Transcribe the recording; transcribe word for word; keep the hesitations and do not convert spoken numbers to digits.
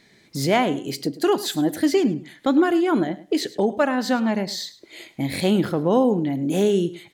Zij is de trots van het gezin, want Marianne is operazangeres. En geen gewone, nee,